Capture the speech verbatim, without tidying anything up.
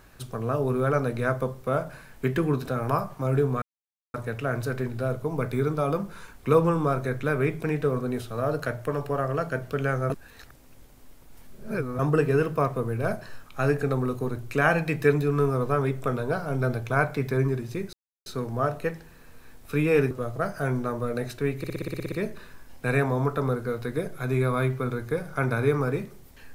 பண்ணலாம். ஒருவேளை அந்த கேப் அப்போ விட்டு கொடுத்துட்டாங்கன்னா மறுபடியும் மார்க்கெட்டில் அன்சர்டனிட்டி தான் இருக்கும். பட் இருந்தாலும் குளோபல் மார்க்கெட்டில் வெயிட் பண்ணிட்டு வருது நியூஸ், அதாவது கட் பண்ண போகிறாங்களா கட் பண்ணலாங்க நம்மளுக்கு எதிர்பார்ப்பை விட அதுக்கு நம்மளுக்கு ஒரு கிளாரிட்டி தெரிஞ்சுணுங்கிறதான் வெயிட் பண்ணாங்க. அண்ட் அந்த கிளாரிட்டி தெரிஞ்சிருச்சு. ஸோ மார்க்கெட் ஃப்ரீயாக இருக்கு பார்க்குறேன். அண்ட் நம்ம நெக்ஸ்ட் வீக்கு நிறைய மொமெண்டம் இருக்கிறதுக்கு அதிக வாய்ப்புகள் இருக்குது. அண்ட் அதே மாதிரி